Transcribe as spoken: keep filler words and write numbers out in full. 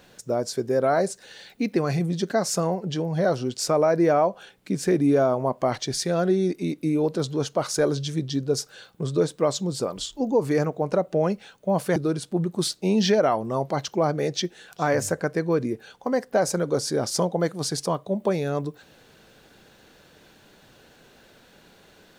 cidades federais e tem uma reivindicação de um reajuste salarial que seria uma parte esse ano e, e, e outras duas parcelas divididas nos dois próximos anos. O governo contrapõe com servidores públicos em geral, não particularmente a Sim. essa categoria. Como é que está essa negociação? Como é que vocês estão acompanhando?